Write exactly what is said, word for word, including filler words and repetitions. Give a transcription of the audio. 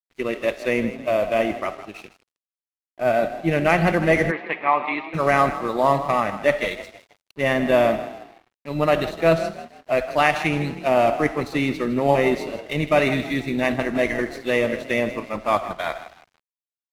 articulate that same uh, value proposition. Uh, you know, nine hundred megahertz technology has been around for a long time, decades. And, uh, and when I discuss uh, clashing uh, frequencies or noise, anybody who's using nine hundred megahertz today understands what I'm talking about.